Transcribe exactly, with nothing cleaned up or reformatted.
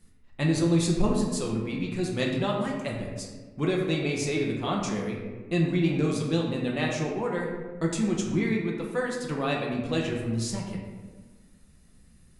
and is only supposed so to be because men do not like epics, whatever they may say to the contrary, and reading those of Milton in their natural order, are too much wearied with the first to derive any pleasure from the second.